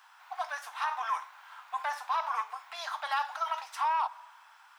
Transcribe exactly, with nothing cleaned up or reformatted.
ว่ามึงเป็นสุภาพบุรุษมึงเป็นสุภาพบุรุษมึงปี้เขาไปแล้วมึงก็ต้องรับผิดชอบ